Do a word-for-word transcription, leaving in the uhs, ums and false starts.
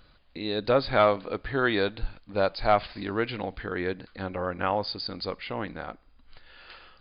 it does have a period that's half the original period, and our analysis ends up showing that.